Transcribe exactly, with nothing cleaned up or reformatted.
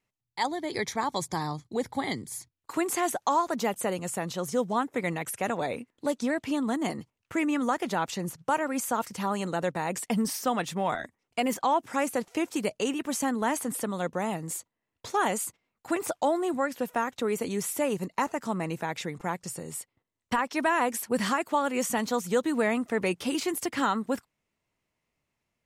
Elevate your travel style with Quince. Quince has all the jet-setting essentials you'll want for your next getaway, like European linen, premium luggage options, buttery soft Italian leather bags, and so much more. And is all priced at fifty to eighty percent less than similar brands. Plus, Quince only works with factories that use safe and ethical manufacturing practices. Pack your bags with high-quality essentials you'll be wearing for vacations to come with